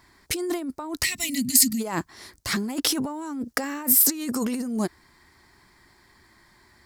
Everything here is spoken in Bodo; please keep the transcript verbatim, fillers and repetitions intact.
फिन रेम्पआव थाबायनो गोसो गैया। थांनाय खेबाव आं गाज्रियै गोग्लैदोंमोन।